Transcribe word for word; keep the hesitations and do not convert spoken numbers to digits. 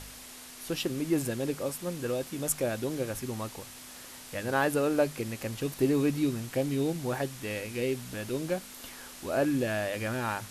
السوشيال ميديا الزمالك اصلا دلوقتي ماسكه دونجا غسيل ومكوى. يعني انا عايز اقول لك ان كان شفت له فيديو من كام يوم واحد جايب دونجا وقال يا جماعه